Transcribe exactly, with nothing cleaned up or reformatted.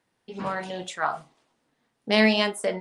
More neutral. Marianne said